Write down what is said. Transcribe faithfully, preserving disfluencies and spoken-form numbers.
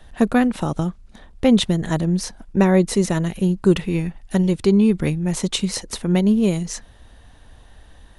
Her grandfather, Benjamin Adams, married Susanna E. Goodhue and lived in Newbury, Massachusetts for many years.